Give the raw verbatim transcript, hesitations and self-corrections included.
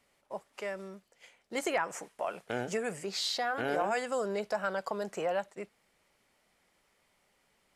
och um, lite grann fotboll. Mm. Eurovision, mm. jag har ju vunnit och han har kommenterat